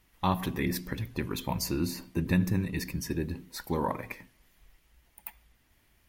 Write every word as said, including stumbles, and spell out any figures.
After these protective responses, the dentin is considered sclerotic.